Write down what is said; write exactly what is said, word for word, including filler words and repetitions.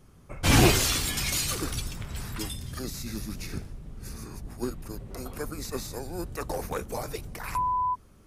Eu preciso de... Fui pro templo, a vencer essa luta. Qual foi? Boa, vem cá.